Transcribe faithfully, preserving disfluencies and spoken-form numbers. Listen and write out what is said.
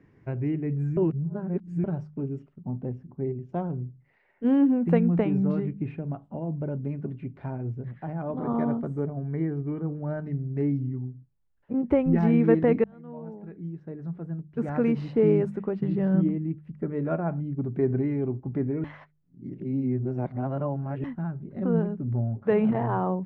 A dele é dizer as coisas que acontecem com ele, sabe? Uhum, você Tem um episódio entende. que chama Obra Dentro de Casa. Aí a obra que era para Nossa, durar um mês, dura um ano e meio. E entendi. aí Vai ele aí mostra pegando isso, aí eles vão fazendo os piada de que, clichês do de que cotidiano. ele fica melhor amigo do pedreiro, com o pedreiro e, e das armadas, não, mas sabe? É Ah, muito bom, bem cara. real.